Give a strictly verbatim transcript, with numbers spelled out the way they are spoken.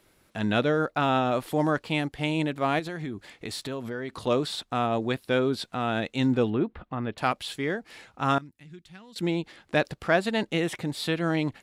Another uh, former campaign advisor who is still very close uh, with those uh, in the loop on the top sphere, um, who tells me that the president is considering